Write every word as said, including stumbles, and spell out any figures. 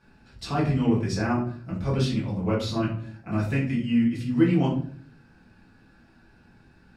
typing all of this out and publishing it on the website. And I think that you, if you really want